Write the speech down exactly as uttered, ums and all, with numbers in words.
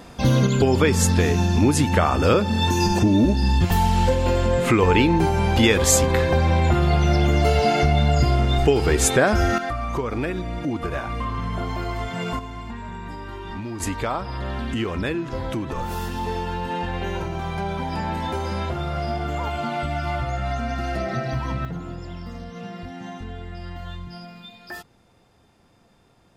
Poveste muzicală cu Florin Piersic. Povestea Cornel Udrea. Muzica Ionel Tudor.